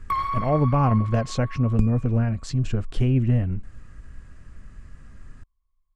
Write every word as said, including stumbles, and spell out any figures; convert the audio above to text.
and all the bottom of that section of the North Atlantic seems to have caved in.